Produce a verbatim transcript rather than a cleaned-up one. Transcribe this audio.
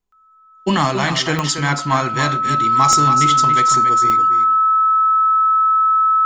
Ohne Alleinstellungsmerkmal werden wir die Masse nicht zum Wechsel bewegen.